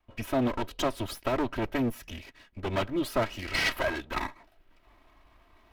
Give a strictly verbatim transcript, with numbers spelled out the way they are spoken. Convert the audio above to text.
Pisano od czasów starokreteńskich do Magnusa Hirschfelda.